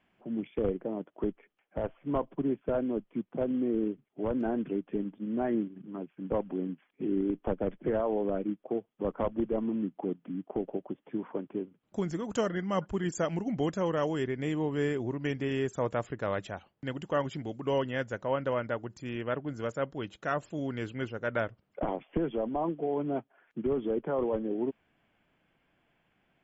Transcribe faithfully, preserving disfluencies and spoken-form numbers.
kumushairi kana kuti kwete. Asi mapurisa anoti pane one hundred nine maZimbabweans e, pakati peavo variko vakabuda mumigodhi ikoko kuStilfontein. Kunze kwekutaura nemapurisa, muri kumbotaurawo here neivo vehurumende yeSouth Africa vachavo? Nekuti kwanga kuchimbobudawo nyaya dzakawanda-wanda kuti vari kunzi vasapuwe chikafu nezvimwe zvakadaro. Ah, sezvamangoona ndo zvaitaurwa nehurumende